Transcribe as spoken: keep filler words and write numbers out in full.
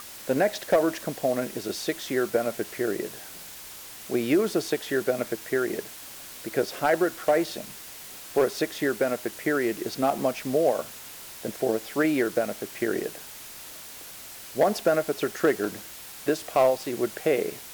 The next coverage component is a six-year benefit period. We use a six-year benefit period because hybrid pricing for a six-year benefit period is not much more than for a three-year benefit period. Once benefits are triggered, this policy would pay